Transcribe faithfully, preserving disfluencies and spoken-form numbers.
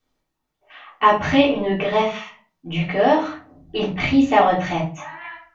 Après une greffe du cœur, il prit sa retraite.